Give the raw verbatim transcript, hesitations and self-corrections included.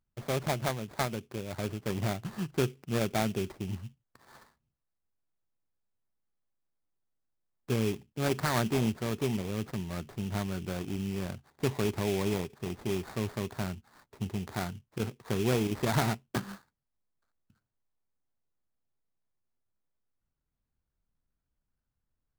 收看他们唱的歌还是怎样，就没有单独听。对，因为看完电影之后就没有怎么听他们的音乐，就回头我也回去搜搜看，听听看，就回味一下。